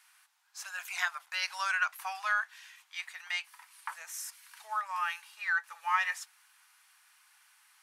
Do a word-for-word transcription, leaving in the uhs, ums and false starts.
so that if you have a big loaded up folder, you can make this score line here at the widest